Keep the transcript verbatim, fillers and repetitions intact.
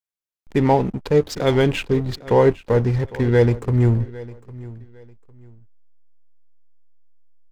The mountain tapes are eventually destroyed by the Happy Valley Commune.